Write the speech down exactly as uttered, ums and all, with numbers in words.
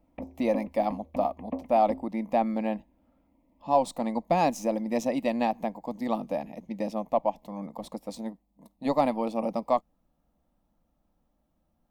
tietenkään, mutta, mutta tää oli kuitenkin tämmönen hauska niin pään sisällä, miten sä itse näet tämän koko tilanteen, että miten se on tapahtunut, koska tässä on, niin jokainen voisi olla, että on kaksi